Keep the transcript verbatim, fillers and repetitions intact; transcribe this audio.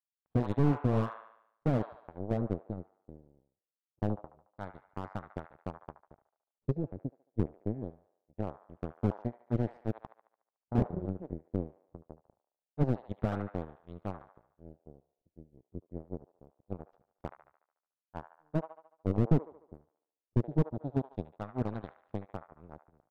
那也就是说，在台湾的这样子通膨在八上下的状况下，其实还是有钱人比较有机会会去会去思考，他怎么样去做通膨。但是一般的民众来讲，就是说其实也不需要或者说这么紧张啊。那我们会觉得，也就是说不是说紧张为了那两千块我们来进来，